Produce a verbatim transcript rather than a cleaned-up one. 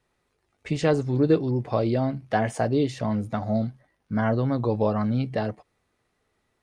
پیش از ورود اروپاییان در سدهی شانزدهم مردم گوارانی در